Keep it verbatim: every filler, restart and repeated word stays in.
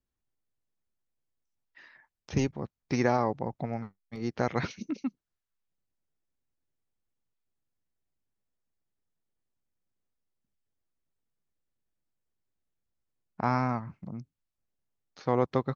Sí, pues tirado, pues como mi guitarra. Ah, mm, solo tocas